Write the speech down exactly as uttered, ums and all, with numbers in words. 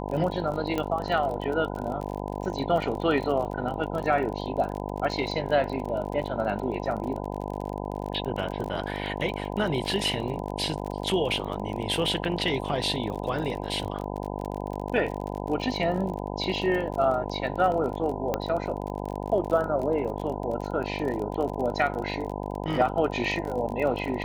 人工智能的这个方向，我觉得可能自己动手做一做，可能会更加有体感，而且现在这个编程的难度也降低了。是的，是的。哎，那你之前是做什么？你你说是跟这一块是有关联的，是吗？对，我之前其实呃前端我有做过销售，后端呢我也有做过测试，有做过架构师，嗯、然后只是我没有去